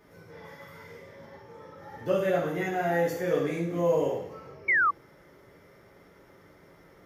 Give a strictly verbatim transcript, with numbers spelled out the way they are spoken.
dos de la mañana de este domingo